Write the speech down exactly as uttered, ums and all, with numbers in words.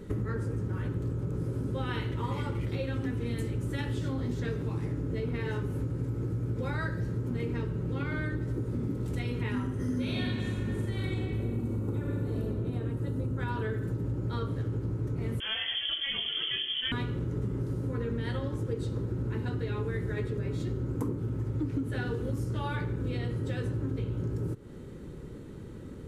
virtually tonight. But all of eight of them have been exceptional in show choir. They have worked, they have learned, they have danced, sang, everything, and I couldn't be prouder of them. And for their medals, which I hope they all wear at graduation. So we'll start with Joseph Martini.